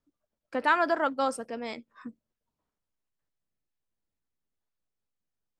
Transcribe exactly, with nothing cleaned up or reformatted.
كانت عاملة دور رقاصة كمان.